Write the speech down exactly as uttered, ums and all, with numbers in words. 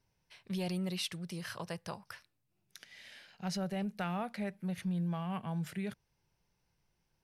Wie erinnerst du dich an diesen Tag? Also an diesem Tag hat mich mein Mann am frühen